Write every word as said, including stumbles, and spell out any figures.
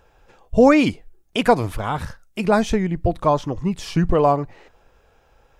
Hoi, ik had een vraag. Ik luister jullie podcast nog niet super lang